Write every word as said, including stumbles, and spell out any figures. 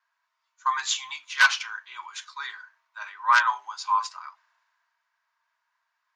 From its unique gesture, it was clear that a rhino was hostile.